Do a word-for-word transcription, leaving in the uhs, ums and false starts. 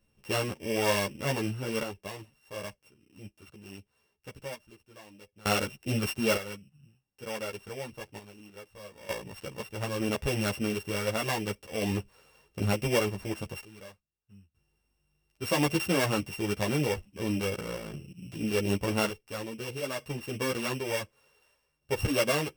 och ja, men höja räntan för att det inte ska bli kapitalflykt i landet när investerare drar därifrån för att man är livrädd för vad, vad, ska, vad ska hända med mina pengar som investerar i det här landet om den här dåren får fortsätta styra. Mm. Detsamma tills nu har hänt i Storbritannien då under uh, inledningen på den här veckan, och det hela tog sin början då på fredagen